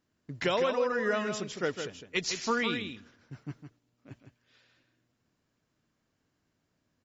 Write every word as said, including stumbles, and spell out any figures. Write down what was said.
Go, Go and order, order your own, own subscription. subscription. It's, it's free. free.